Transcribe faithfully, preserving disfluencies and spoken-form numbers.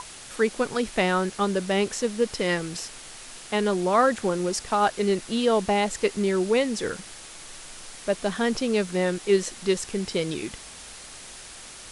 frequently found on the banks of the Thames, and a large one was caught in an eel basket near Windsor, but the hunting of them is discontinued.